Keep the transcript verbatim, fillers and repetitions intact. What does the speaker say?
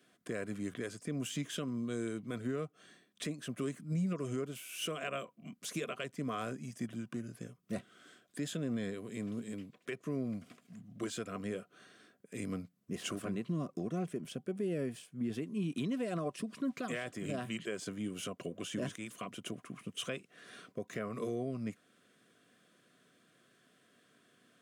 Det er det virkelig. Altså, det er musik, som øh, man hører ting, som du ikke... Lige når du hører det, så er der, sker der rigtig meget i det lydbillede der. Ja. Det er sådan en, en, en bedroom wizard, ham her, Amon. Så fra nitten otteoghalvfems, så bevæger vi os ind i indeværende årtusind, Claus. Ja, det er helt ja. vildt. Altså, vi er jo så progressive. Ja. Sket frem til to tusind og tre, hvor Karen O, Nick